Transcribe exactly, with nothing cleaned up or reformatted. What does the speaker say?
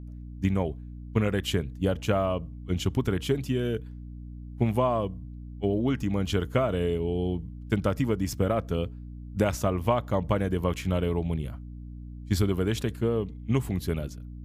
din nou, până recent. Iar ce a început recent e cumva o ultimă încercare, o tentativă disperată de a salva campania de vaccinare în România. Și se dovedește că nu funcționează.